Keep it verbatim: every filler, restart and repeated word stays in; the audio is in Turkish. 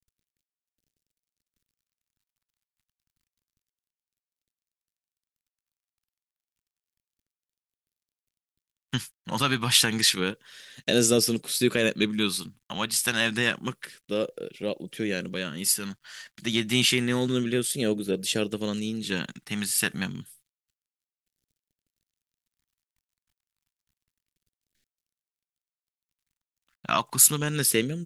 O da bir başlangıç be. En azından sonra kusuyu kaynatmayabiliyorsun. Ama cidden evde yapmak da e, rahatlatıyor yani bayağı insanı. Bir de yediğin şeyin ne olduğunu biliyorsun ya, o güzel. Dışarıda falan yiyince temiz hissetmiyorum. Ya, o kısmı ben de sevmiyorum.